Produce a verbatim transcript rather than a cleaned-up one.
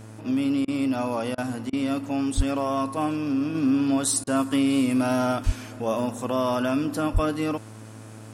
المؤمنين ويهديكم صراطا مستقيما وأخرى لم تقدروا